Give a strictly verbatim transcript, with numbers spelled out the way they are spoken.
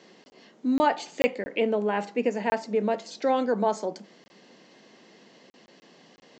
much thicker in the left because it has to be a much stronger muscle to